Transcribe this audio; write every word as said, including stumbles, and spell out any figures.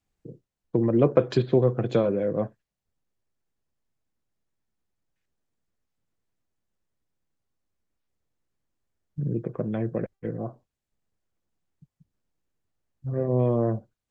तो मतलब पच्चीस सौ का खर्चा आ जाएगा। ये तो करना ही पड़ेगा। हाँ,